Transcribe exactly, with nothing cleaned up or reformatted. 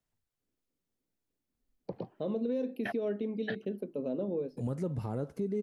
हाँ मतलब यार किसी और टीम के लिए खेल सकता था ना वो ऐसे। मतलब भारत के लिए